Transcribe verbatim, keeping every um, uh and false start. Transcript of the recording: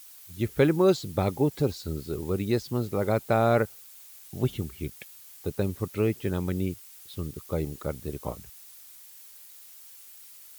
یہِ فِلم ٲس بھاگوتھر سٕنٛز ؤرۍ یَس منٛز لگاتار وُہِم ہِٹ تہٕ تٔمۍ پھُٹرٲوۍ چِنٛنامنی سُنٛد قٲیِم کردٕ رِکارڈ۔